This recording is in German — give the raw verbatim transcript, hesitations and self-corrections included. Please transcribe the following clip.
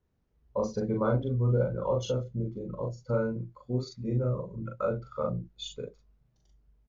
Aus der Gemeinde wurde eine Ortschaft mit den Ortsteilen Groß Lehna und Alt Ranstedt.